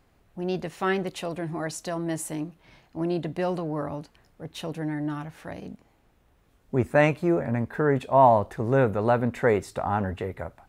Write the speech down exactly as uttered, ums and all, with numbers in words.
We need to find the children who are still missing, and we need to build a world where children are not afraid. We thank you and encourage all to live the eleven traits to honor Jacob.